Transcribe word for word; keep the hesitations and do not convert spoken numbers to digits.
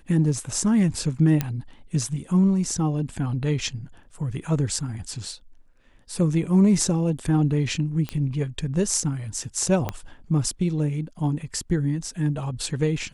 and as the science of man is the only solid foundation for the other sciences. So the only solid foundation we can give to this science itself must be laid on experience and observation.